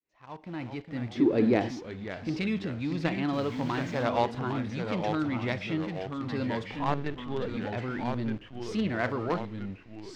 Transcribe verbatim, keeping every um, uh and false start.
How can I get them to a yes? Continue to use that analytical mindset at all times. You can turn rejection into the most positive tool that you've ever even seen or ever worked with.